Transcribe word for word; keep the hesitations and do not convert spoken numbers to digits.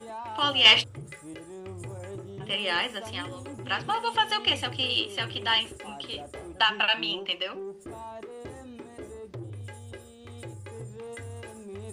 poliéster, materiais, assim, a longo prazo. Mas eu vou fazer o quê? Se é o que, se é o que dá, o que dá pra mim, entendeu?